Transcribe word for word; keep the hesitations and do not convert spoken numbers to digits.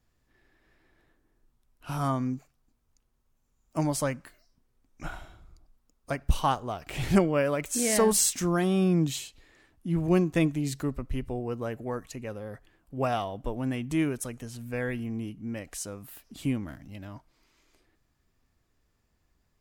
um, almost like, like potluck in a way. Like, it's yeah. so strange. You wouldn't think these group of people would like work together well, but when they do, it's like this very unique mix of humor, you know?